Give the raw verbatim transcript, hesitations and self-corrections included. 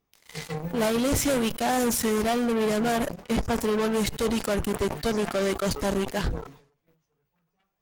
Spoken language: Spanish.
La iglesia, ubicada en Cedral de Miramar, es Patrimonio Histórico Arquitectónico de Costa Rica.